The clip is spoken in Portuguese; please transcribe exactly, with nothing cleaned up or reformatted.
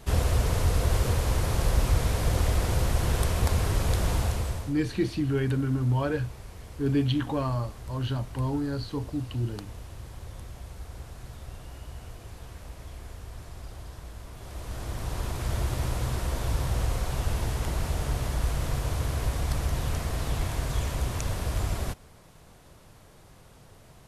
Inesquecível aí da minha memória, eu dedico a, ao Japão e à sua cultura aí.